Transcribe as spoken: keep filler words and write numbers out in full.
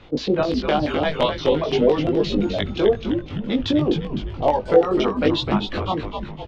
The Seagull Sky High costs so much more than the Seagull sector. Me too. Our fares are based on comfort.